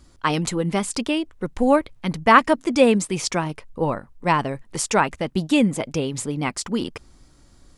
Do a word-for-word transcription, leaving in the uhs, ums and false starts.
I am to investigate, report, and back up the Damesley strike, or rather, the strike that begins at Damesley next week.